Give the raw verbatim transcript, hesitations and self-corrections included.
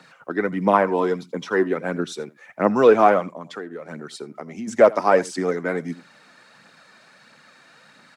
are going to be Miyan Williams and TreVeyon Henderson. And I'm really high on, on TreVeyon Henderson. I mean, he's got the highest ceiling of any of these.